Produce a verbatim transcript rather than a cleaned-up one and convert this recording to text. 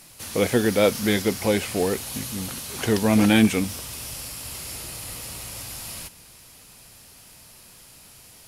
But I figured that'd be a good place for it, to run an engine.